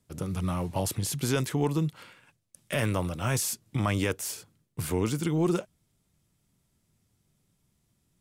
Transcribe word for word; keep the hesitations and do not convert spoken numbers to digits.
Dan daarna Waals minister-president geworden. En dan daarna is Magnet voorzitter geworden.